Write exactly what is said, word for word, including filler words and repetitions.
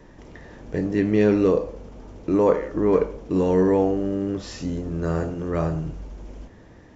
Bendemeer Lloyd Road Lorong Sinaran